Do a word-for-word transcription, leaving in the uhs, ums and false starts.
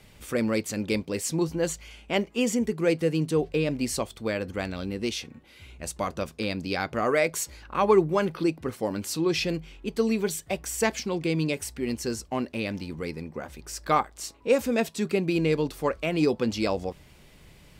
frame rates and gameplay smoothness, and is integrated into A M D software Adrenalin Edition. As part of A M D HyperRX, our one-click performance solution, it delivers exceptional gaming experiences on A M D Radeon graphics cards. A F M F two can be enabled for any OpenGL vocal